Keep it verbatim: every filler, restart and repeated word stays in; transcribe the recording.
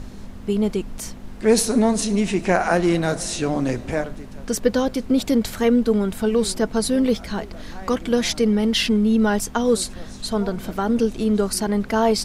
Benedikt. Questo non significa alienazione, perdita. Das bedeutet nicht Entfremdung und Verlust der Persönlichkeit. Gott löscht den Menschen niemals aus, sondern verwandelt ihn durch seinen Geist